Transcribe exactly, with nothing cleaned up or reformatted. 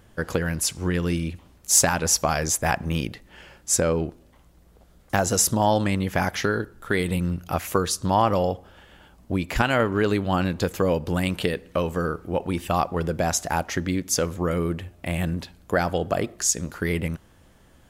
clearance really satisfies that need. So as a small manufacturer creating a first model, we kind of really wanted to throw a blanket over what we thought were the best attributes of road and gravel bikes in creating